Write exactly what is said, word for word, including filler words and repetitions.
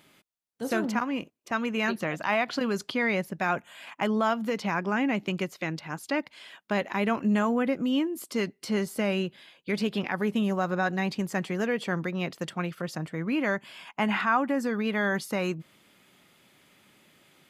Those so tell me, tell me the answers. I actually was curious about, I love the tagline. I think it's fantastic, but I don't know what it means to, to say you're taking everything you love about nineteenth century literature and bringing it to the twenty-first century reader. And how does a reader say,